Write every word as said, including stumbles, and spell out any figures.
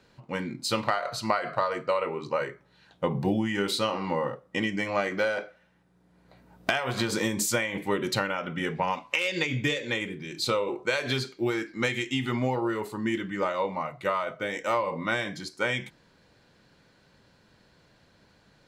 When somebody, somebody probably thought it was like a buoy or something or anything like that. That was just insane for it to turn out to be a bomb, and they detonated it. So that just would make it even more real for me to be like, oh my God, thank, oh man, just thank